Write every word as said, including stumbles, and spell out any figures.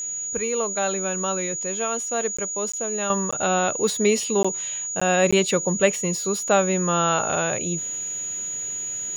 prilog, ali vam malo i otežava stvari, prepostavljam, uh, u smislu uh, riječi o kompleksnim sustavima uh, i